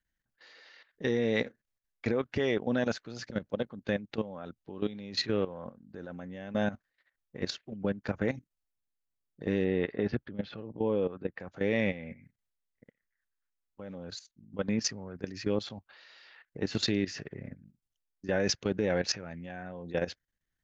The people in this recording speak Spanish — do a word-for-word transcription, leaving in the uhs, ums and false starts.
Eh, Creo que una de las cosas que me pone contento al puro inicio de la mañana es un buen café. Eh, ese primer sorbo de café, bueno, es buenísimo, es delicioso. Eso sí, se- ya después de haberse bañado, ya